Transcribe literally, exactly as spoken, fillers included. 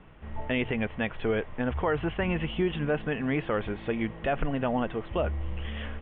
anything that's next to it. And of course, this thing is a huge investment in resources, so you definitely don't want it to explode.